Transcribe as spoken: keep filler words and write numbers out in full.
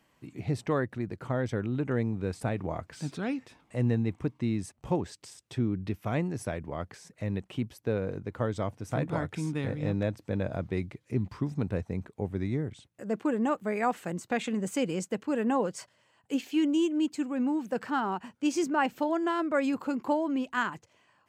Historically, the cars are littering the sidewalks. That's right. And then they put these posts to define the sidewalks, and it keeps the, the cars off the sidewalks. Parking there, yeah. And that's been a, a big improvement, I think, over the years. They put a note very often, especially in the cities, they put a note, if you need me to remove the car, this is my phone number, you can call me at.